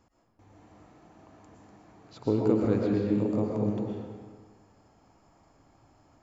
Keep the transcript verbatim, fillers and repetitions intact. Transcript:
сколько произведено компотов